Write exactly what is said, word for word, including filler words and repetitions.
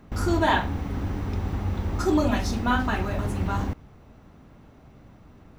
คือแบบคือมึงอะคิดมากไปเว้ยเอาจริงป่ะ